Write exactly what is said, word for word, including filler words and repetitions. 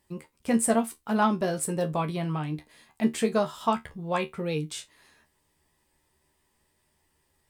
can set off alarm bells in their body and mind and trigger hot white rage.